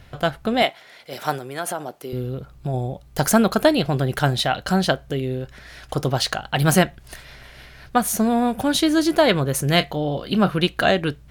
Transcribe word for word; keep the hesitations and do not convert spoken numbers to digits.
方含め、えー、ファンの皆様っていう、もうたくさんの方に本当に感謝、感謝という言葉しかありません。まあ、その今シーズン自体もですね、こう、今振り返る